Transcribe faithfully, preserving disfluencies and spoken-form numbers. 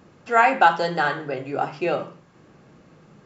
try Butter Naan when you are here